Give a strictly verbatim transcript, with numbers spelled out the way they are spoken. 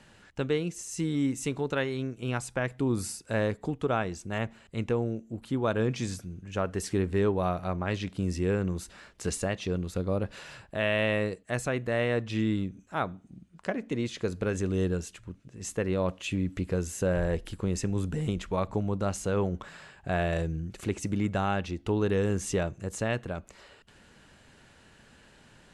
Também se, se encontra em, em aspectos é, culturais, né? Então, o que o Arantes já descreveu há, há mais de quinze anos, dezessete anos agora, é essa ideia de ah, características brasileiras, tipo, estereotípicas é, que conhecemos bem, tipo, acomodação, é, flexibilidade, tolerância, etcétera.